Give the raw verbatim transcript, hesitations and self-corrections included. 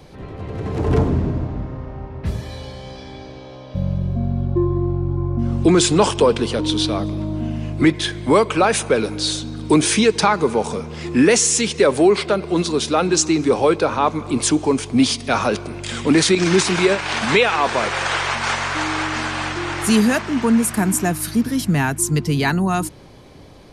Um es noch deutlicher zu sagen, mit Work-Life-Balance und Vier-Tage-Woche lässt sich der Wohlstand unseres Landes, den wir heute haben, in Zukunft nicht erhalten. Und deswegen müssen wir mehr arbeiten. Sie hörten Bundeskanzler Friedrich Merz Mitte Januar